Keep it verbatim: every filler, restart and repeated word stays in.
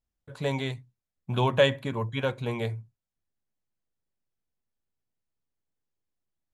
रख लेंगे। दो टाइप की रोटी रख लेंगे।